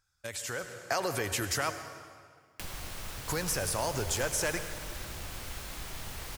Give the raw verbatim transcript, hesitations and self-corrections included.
Next trip, elevate your travel. Quince has all the jet setting.